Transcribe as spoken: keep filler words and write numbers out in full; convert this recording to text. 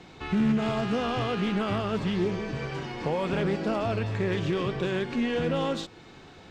Nada ni nadie podrá evitar que yo te quieras.